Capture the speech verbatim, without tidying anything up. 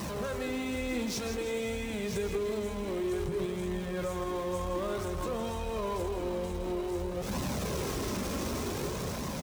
همیشه میده بوی پیران تو